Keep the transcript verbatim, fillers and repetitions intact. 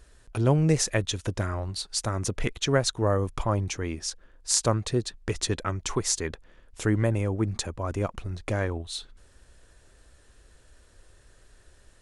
Along this edge of the downs stands a picturesque row of pine trees, stunted, bittered and twisted through many a winter by the upland gales.